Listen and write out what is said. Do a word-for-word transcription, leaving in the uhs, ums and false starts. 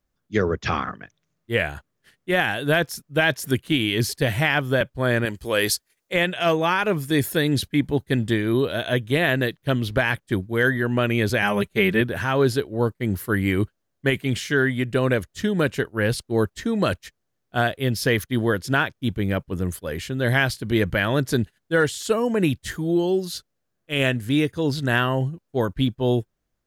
your retirement. Yeah. Yeah. That's, that's the key, is to have that plan in place. And a lot of the things people can do, uh, again, it comes back to where your money is allocated. How is it working for you? Making sure you don't have too much at risk or too much uh, in safety where it's not keeping up with inflation. There has to be a balance. And there are so many tools and vehicles now for people